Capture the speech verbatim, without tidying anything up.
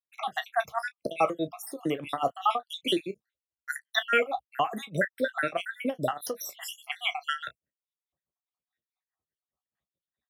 कथारूपस्य निर्माता इति आदिभट्टनारायणदासस्य